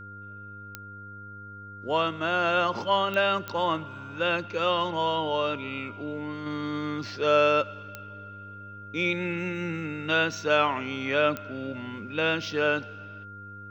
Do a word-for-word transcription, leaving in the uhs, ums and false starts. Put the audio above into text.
وما خلق الذكر والأنثى إن سعيكم لشتى